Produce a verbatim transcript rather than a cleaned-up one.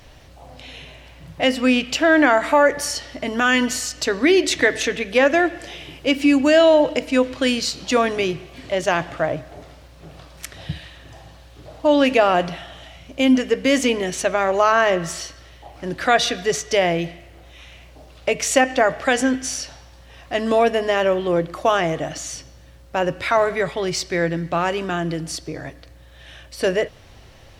As we turn our hearts and minds to read Scripture together, if you will, if you'll please join me as I pray. Holy God, into the busyness of our lives and the crush of this day, accept our presence, and more than that, O Lord, quiet us by the power of your Holy Spirit in body, mind, and spirit, so that